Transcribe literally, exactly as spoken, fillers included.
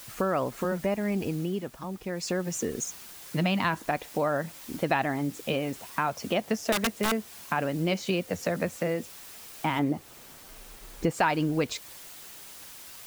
referral for a veteran in need of home care services. The main aspect for the veterans is how to get the services, how to initiate the services, and deciding which